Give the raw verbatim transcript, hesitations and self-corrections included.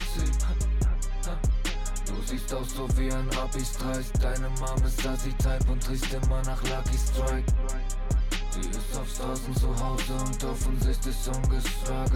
Du siehst aus so wie ein Abi-Streich. Deine Mom ist Assi-Type und riecht immer nach Lucky Strike. Sie ist auf Straßen zu Hause und offensichtlich ungeschlagen.